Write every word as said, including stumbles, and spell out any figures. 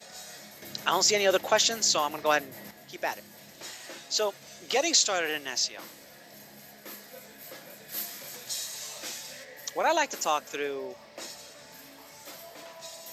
I don't see any other questions, so I'm going to go ahead and keep at it. So, getting started in S E O. What I like to talk through